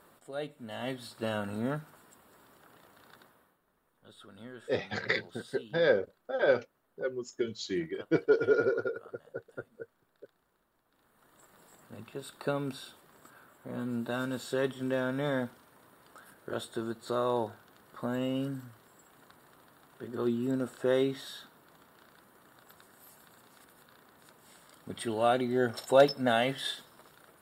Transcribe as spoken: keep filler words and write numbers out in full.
flake knives down here. This one here is from Little C. É, é, é música antiga. It just comes around down this edge and down there. The rest of it's all plain. Big old uniface. Which a lot of your flake knives